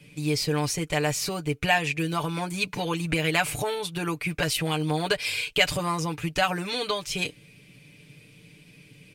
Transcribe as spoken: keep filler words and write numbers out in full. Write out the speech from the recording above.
Alliés se lançaient à l'assaut des plages de Normandie pour libérer la France de l'occupation allemande. quatre-vingts ans plus tard, le monde entier